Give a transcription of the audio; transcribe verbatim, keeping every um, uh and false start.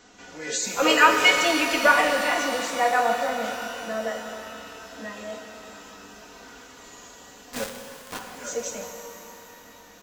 I mean, I'm fifteen, you could ride in the passenger seat, I got my permit. No, that, not yet. sixteen.